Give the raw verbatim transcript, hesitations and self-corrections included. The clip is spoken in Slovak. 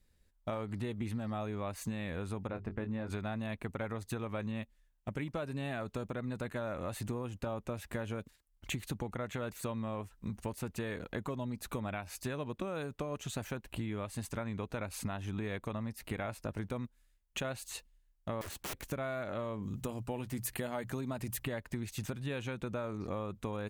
kde by sme mali vlastne zobrať tie peniaze na nejaké prerozdeľovanie. A prípadne, a to je pre mňa taká asi dôležitá otázka, že či chcú pokračovať v tom v podstate ekonomickom raste, lebo to je to, čo sa všetky vlastne strany doteraz snažili, je ekonomický rast a pritom časť spektra toho politického aj klimatické aktivisti tvrdia, že teda to je